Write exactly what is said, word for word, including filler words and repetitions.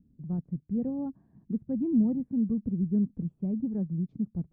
двадцать первого господин Моррисон был приведен к присяге в различных порталах.